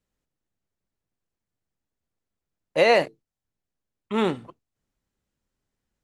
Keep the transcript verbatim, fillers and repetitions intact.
É? Hum.